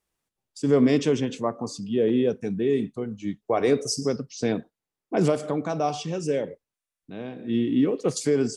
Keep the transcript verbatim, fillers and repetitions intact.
Possivelmente a gente vai conseguir aí atender em torno de quarenta por cento, cinquenta por cento, mas vai ficar um cadastro de reserva, né? E, e outras feiras